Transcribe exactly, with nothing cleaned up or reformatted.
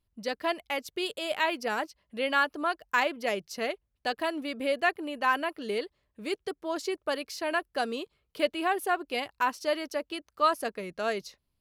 जखन एचपीएआई जाँच ऋणात्मक आबि जाइत छै तखन विभेदक निदानक लेल वित्त पोषित परीक्षणक कमी खेतिहरसबकेँ आश्चर्यचकित कऽ सकैत अछि।